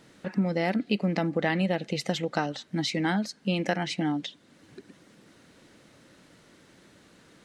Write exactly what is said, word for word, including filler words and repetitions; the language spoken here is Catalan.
Art modern i contemporani d'artistes locals, nacionals i internacionals.